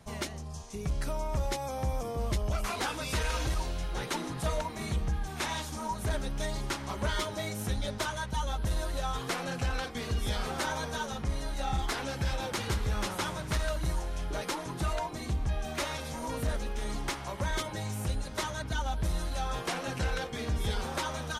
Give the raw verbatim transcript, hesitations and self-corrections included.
He called. I'ma tell you, like who told me, cash rules everything around me. Sing your dollar dollar bill, y'all. Dollar dollar bill, y'all. Dollar dollar bill, y'all. Dollar dollar bill, y'all. I'ma tell you, like who told me, cash rules everything around me. Sing your dollar dollar bill, y'all. Dollar dollar bill, y'all.